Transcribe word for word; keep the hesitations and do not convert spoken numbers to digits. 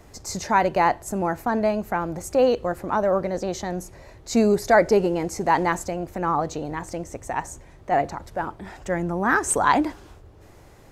to try to get some more funding from the state or from other organizations to start digging into that nesting phenology and nesting success that I talked about during the last slide.